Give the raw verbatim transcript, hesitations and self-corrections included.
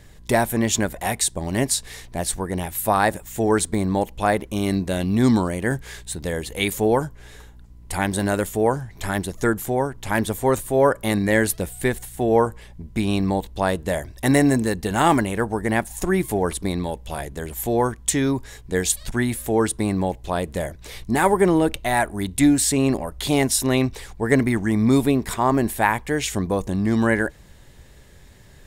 Definition of exponents, that's we're going to have five fours being multiplied in the numerator. So there's a four times another four times a third four times a fourth four, and there's the fifth four being multiplied there. And then in the denominator, we're going to have three fours being multiplied. There's a four, two, there's three fours being multiplied there. Now we're going to look at reducing or canceling. We're going to be removing common factors from both the numerator